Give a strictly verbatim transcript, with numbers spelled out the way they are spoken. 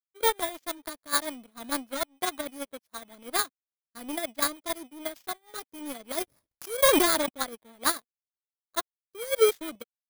मौसमका कारण भ्रमण रद्द गरिएको छ भनेर हामीलाई जानकारी दिनसम्म तिनीहरूलाई किन गाह्रो परेको होला? कति रिस उठ्दै